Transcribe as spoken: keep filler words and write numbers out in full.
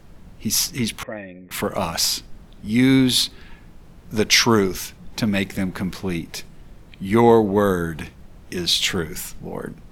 He's, he's praying for us. Use the truth to make them complete. Your word is truth, Lord.